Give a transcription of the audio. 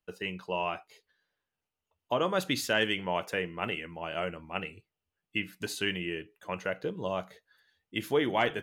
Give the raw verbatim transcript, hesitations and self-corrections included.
I think like I'd almost be saving my team money and my owner money if the sooner you contract them. Like if we wait the